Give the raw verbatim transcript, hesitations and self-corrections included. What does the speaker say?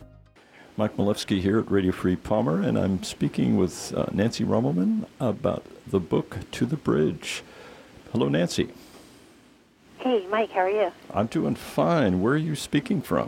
Mike Malevsky here at Radio Free Palmer, and I'm speaking with uh, Nancy Rummelman about the book To the Bridge. Hello, Nancy. Hey, Mike, how are you? I'm doing fine. Where are you speaking from?